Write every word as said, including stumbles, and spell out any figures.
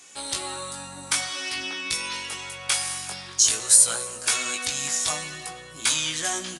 就算隔一方，依然